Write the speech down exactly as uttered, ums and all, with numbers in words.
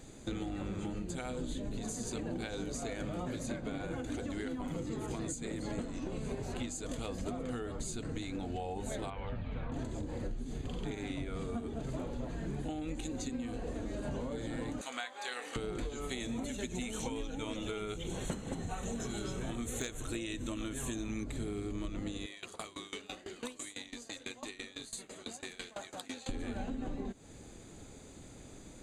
Mon montage qui s'appelle, c'est impossible à traduire en français, mais qui s'appelle The Perks of Being a Wallflower. Et euh, on continue. Et comme acteur, euh, je fais une petite rôle dans le, euh, en février dans le film que mon ami Raoul Ruiz il était supposé diriger.